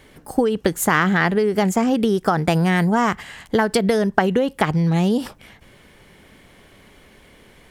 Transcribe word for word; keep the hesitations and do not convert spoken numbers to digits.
คุยปรึกษาหารือกันซะให้ดีก่อนแต่งงานว่าเราจะเดินไปด้วยกันไหม